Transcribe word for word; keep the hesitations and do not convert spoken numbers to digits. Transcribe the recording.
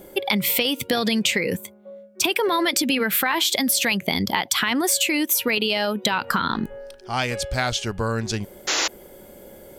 and faith-building truth. Take a moment to be refreshed and strengthened at timeless truths radio dot com. Hi, it's Pastor Burns, and